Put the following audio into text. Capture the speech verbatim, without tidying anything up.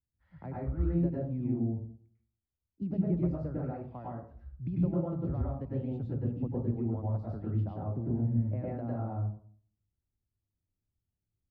I pray that you even give us the right heart. Be the one to drop the names of the people that you want us to reach out to. And uh,